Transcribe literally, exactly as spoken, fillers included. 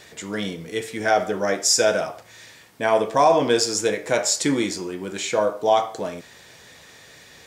Dream if you have the right setup. Now the problem is, is that it cuts too easily with a sharp block plane.